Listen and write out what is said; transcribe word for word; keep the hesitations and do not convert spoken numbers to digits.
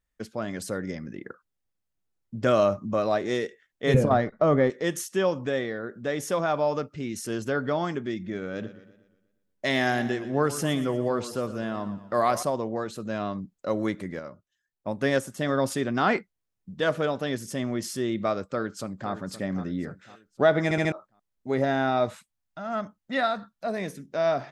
is playing his third game of the year. Duh. But like it, it's yeah. like, okay, it's still there. They still have all the pieces. They're going to be good. And we're seeing the worst of them, or I saw the worst of them a week ago. Don't think that's the team we're going to see tonight. Definitely don't think it's the team we see by the third Sun Conference game of the year. Wrapping it up, we have, um, yeah, I think it's, uh,